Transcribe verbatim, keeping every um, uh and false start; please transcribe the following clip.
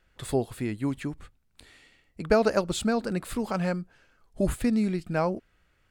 te volgen via YouTube. Ik belde Elbert Smelt en ik vroeg aan hem, hoe vinden jullie het nou